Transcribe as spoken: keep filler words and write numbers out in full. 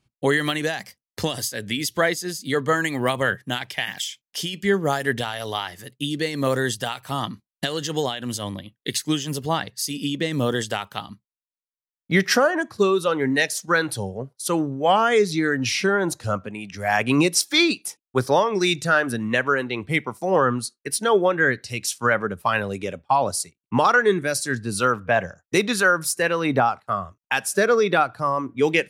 or your money back. Plus, at these prices, you're burning rubber, not cash. Keep your ride or die alive at ebay motors dot com. Eligible items only. Exclusions apply. See ebay motors dot com. You're trying to close on your next rental, so why is your insurance company dragging its feet? With long lead times and never-ending paper forms, it's no wonder it takes forever to finally get a policy. Modern investors deserve better. They deserve Steadily dot com. At Steadily dot com, you'll get